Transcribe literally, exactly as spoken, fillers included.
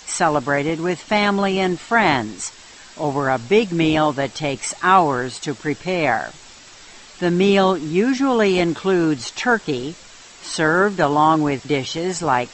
celebrated with family and friends over a big meal that takes hours to prepare. The meal usually includes turkey, served along with dishes like